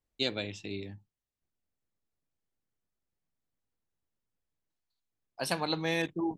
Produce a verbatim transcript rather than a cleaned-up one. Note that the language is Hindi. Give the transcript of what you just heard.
ये भाई सही है। अच्छा मतलब मैं तू